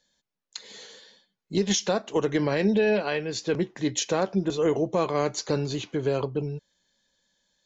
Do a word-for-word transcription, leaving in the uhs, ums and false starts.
Jede Stadt oder Gemeinde eines der Mitgliedstaaten des Europarats kann sich bewerben.